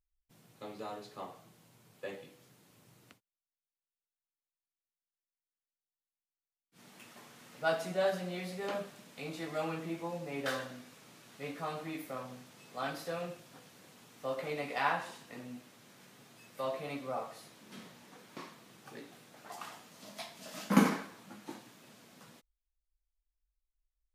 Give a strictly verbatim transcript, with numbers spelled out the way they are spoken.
comes out as calm. Thank you. About two thousand years ago, ancient Roman people made, um, made concrete from limestone, volcanic ash, and volcanic rocks. Wait.